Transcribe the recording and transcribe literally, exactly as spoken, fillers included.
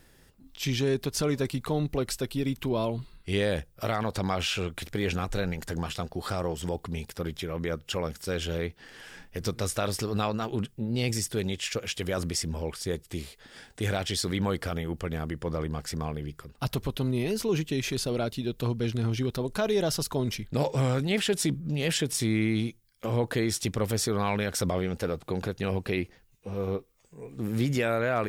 Čiže je to celý taký komplex, taký rituál. Je. Ráno tam máš, keď prídeš na tréning, tak máš tam kuchárov s vokmi, ktorí ti robia čo len chceš. Hej. Je to tá starostlivosť. Na, na, neexistuje nič, čo ešte viac by si mohol chcieť. Tí, tí hráči sú vymojkaní úplne, aby podali maximálny výkon. A to potom nie je zložitejšie sa vrátiť do toho bežného života? Lebo kariéra sa skončí. No, nie všetci, nie všetci hokejisti profesionálni, ak sa bavíme teda konkrétne o hokeji, vidia reál,